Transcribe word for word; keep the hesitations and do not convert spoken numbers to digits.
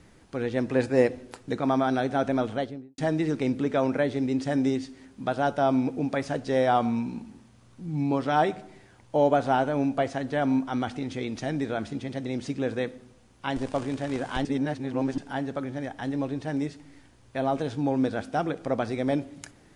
pues, exemples de, de com hem analitzat el tema dels règims d'incendis i el que implica un règim d'incendis basat en un paisatge amb mosaic o basat en un paisatge amb, amb extinció d'incendis. A l'extinció d'incendis tenim cicles d'anys de pocs incendis, anys d'incendis, anys de pocs incendis, anys de molts incendis, l'altre és molt més estable, però bàsicament